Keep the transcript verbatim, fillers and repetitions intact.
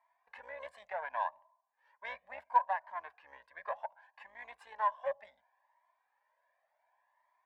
community going on. We, we've got that kind of community. We've got ho- community in our hobby.